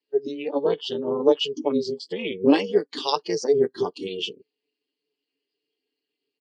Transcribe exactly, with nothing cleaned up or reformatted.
for the election or election twenty sixteen. When I hear caucus, I hear Caucasian.